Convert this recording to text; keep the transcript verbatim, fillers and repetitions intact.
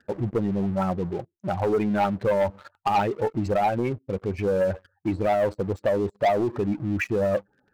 úplne novú nádobu. A hovorí nám to aj o Izraeli, pretože Izrael sa dostal do stavu, kedy už